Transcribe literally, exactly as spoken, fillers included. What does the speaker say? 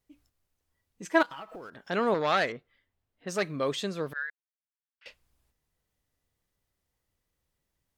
He's kind of awkward. I don't know why. His like motions were very.